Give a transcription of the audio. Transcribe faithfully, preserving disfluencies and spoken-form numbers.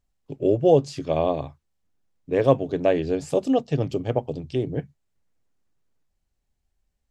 그 오버워치가 내가 보기엔 나 예전에 서든어택은 좀 해봤거든 게임을.